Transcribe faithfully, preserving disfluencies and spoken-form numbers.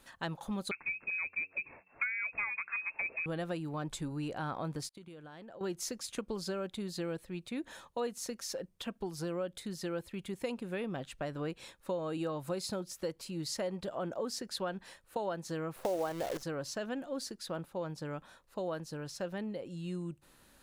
I'm Khomotso. Whenever you want to, we are on the studio line, oh eight six, zero zero zero, two zero three two, oh eight six, zero zero zero, two zero three two. Thank you very much, by the way, for your voice notes that you send on oh six one, four one zero, four one zero seven, oh six one, four one zero, four one zero seven. You